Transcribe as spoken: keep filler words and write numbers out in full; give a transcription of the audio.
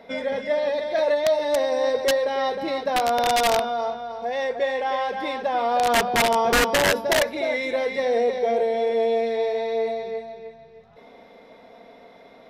रजे करे बेड़ा थींदा है बेड़ा थींदा पार दस्तगीर जे करे